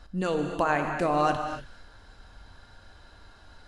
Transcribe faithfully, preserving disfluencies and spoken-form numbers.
No, by God.